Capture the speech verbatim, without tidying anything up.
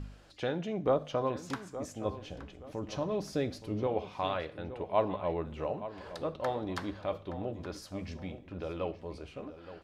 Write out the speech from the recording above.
It's changing, but channel six is not changing. For channel six to go high and to arm our drone, not only we have to move the switch B to the low position,